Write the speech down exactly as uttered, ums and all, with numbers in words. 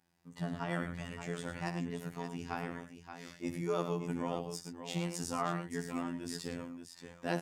Ten hiring managers are having difficulty hiring. If you have open roles, chances are you're feeling this too. That's